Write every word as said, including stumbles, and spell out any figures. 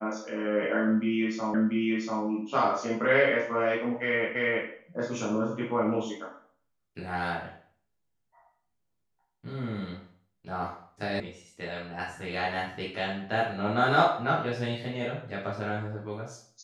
eh, R and B, sound, R and B, sound, o sea, siempre estoy ahí como que, que escuchando ese tipo de música. Claro. Mm, no, ¿sabes? Me hiciste dar unas ganas de cantar. No, no, no, no, yo soy ingeniero, ya pasaron esas épocas.